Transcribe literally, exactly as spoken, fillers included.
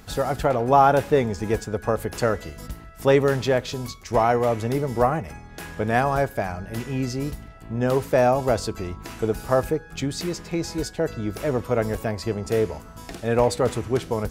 Sir, I've tried a lot of things to get to the perfect turkey. Flavor injections, dry rubs, and even brining. But now I have found an easy, no-fail recipe for the perfect, juiciest, tastiest turkey you've ever put on your Thanksgiving table. And it all starts with Wishbone